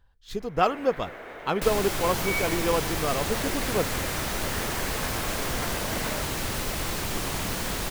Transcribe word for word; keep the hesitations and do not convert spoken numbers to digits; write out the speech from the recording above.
সে তো দারুণ ব্যাপার! আমি তো আমাদের পড়াশোনা চালিয়ে যাওয়ার জন্য আর অপেক্ষা করতে পারছি না।